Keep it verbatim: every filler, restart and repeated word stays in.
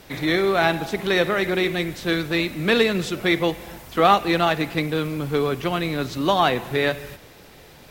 To you, and particularly a very good evening to the millions of people throughout the United Kingdom who are joining us live here